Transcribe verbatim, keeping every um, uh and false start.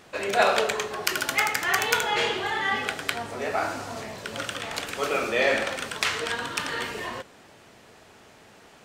Tinggal tuh. Lihat Pak. Bener deh.